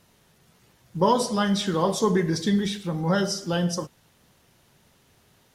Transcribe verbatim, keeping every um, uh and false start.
Bowes lines should also be distinguished from Mohs lines of